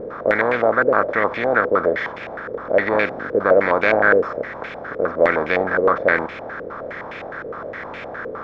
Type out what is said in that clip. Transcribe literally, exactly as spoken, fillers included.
خانواده و بعد اطرافیان خودش، اگه پدر مادر هست از والدین نباشن